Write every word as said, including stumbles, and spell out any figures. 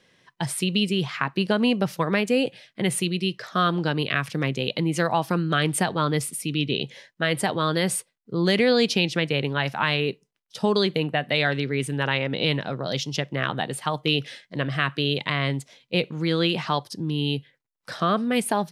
a C B D happy gummy before my date, and a C B D calm gummy after my date. And these are all from Mindset Wellness C B D. Mindset Wellness literally changed my dating life. I totally think that they are the reason that I am in a relationship now that is healthy and I'm happy. And it really helped me calm myself